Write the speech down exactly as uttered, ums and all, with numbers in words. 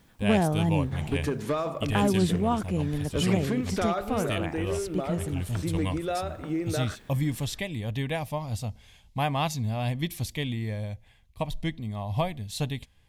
Well, anyway, I was walking in the parade to take photographs because of my Præcis. Og vi er jo forskellige, og det er jo derfor, altså mig og Martin har vidt forskellige øh, kropsbygninger og højde, så det